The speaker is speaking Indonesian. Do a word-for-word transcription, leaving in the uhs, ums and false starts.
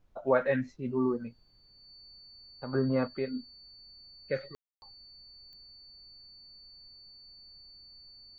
wait and see dulu ini sambil nyiapin cash flow.